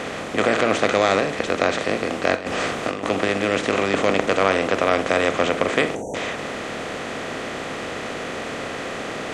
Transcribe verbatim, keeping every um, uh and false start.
Jo crec que no està acabada, aquesta tasca, que encara, en el que podem dir un estil radiofònic català, i en català encara hi ha cosa per fer.